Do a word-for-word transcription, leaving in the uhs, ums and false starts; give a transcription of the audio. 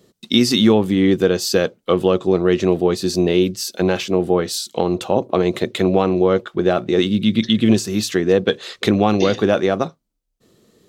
Is it your view that a set of local and regional voices needs a national voice on top? I mean, can, can one work without the other? You, you, you've given us the history there, but can one work without the other?